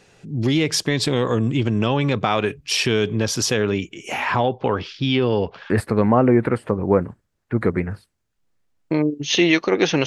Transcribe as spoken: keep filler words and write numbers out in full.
re-experiencing or, or even knowing about it should necessarily help or heal. Es todo malo y otro es todo bueno. ¿Tú qué opinas? Mm, sí, yo creo que eso no